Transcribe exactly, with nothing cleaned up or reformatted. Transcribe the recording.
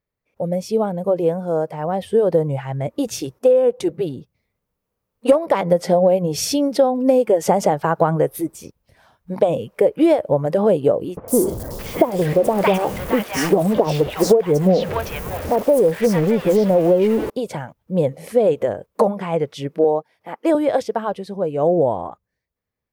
我们希望能够联合台湾所有的女孩们一起 dare to be， 勇敢的成为你心中那个闪闪发光的自己。每个月我们都会有一次带领着大家一起勇敢的直播节目，那这也是女力学院的唯一一场免费的公开的直播。那六月二十八号就是会有我